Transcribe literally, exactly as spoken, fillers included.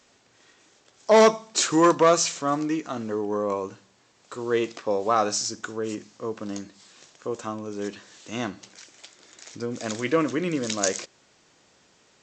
Oh, tour bus from the underworld. Great pull. Wow, this is a great opening. Photon Lizard. Damn. And we don't. We didn't even like.